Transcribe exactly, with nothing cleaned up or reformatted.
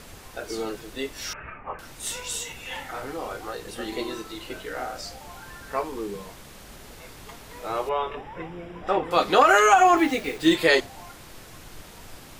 That's one fifty. I don't know, it might. That's where you can use it to kick your ass. Probably will. Uh, well. Oh, fuck. No, no, no, I don't want to be D K. D K.